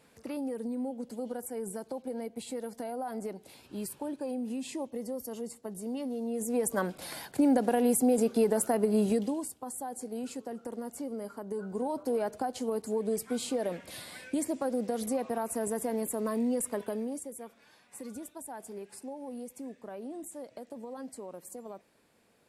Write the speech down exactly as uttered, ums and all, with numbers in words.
Тренеры не могут выбраться из затопленной пещеры в Таиланде. И сколько им еще придется жить в подземелье, неизвестно. К ним добрались медики и доставили еду. Спасатели ищут альтернативные ходы к гроту и откачивают воду из пещеры. Если пойдут дожди, операция затянется на несколько месяцев. Среди спасателей, к слову, есть и украинцы. Это волонтеры. Все волонтеры.